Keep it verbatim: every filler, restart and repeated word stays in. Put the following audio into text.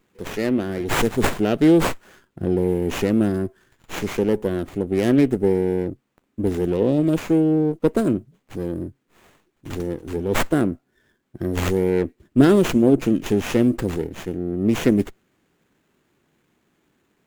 השם, היוספוס פלביוס, על שם השושלת הפלביאנית, וזה לא משהו קטן, זה, זה, זה לא סתם. אז מה המשמעות של, של שם כזה, של מי שמת...